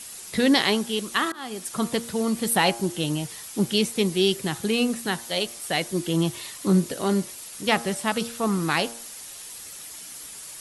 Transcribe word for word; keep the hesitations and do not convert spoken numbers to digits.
Töne eingeben, ah, jetzt kommt der Ton für Seitengänge und gehst den Weg nach links, nach rechts, Seitengänge. Und, und ja, das habe ich vom Mike